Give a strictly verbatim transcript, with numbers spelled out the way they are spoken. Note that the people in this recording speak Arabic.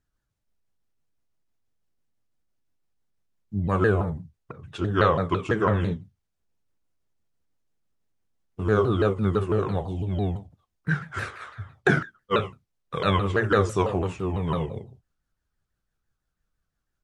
مريم، تشجع تشجع مين؟ غير يا ابني، ده فريق مظلوم. أنا بشجع الصراحة برشلونة.